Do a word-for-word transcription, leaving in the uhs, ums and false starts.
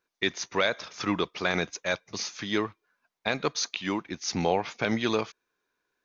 It spread through the planet's atmosphere and obscured its more familiar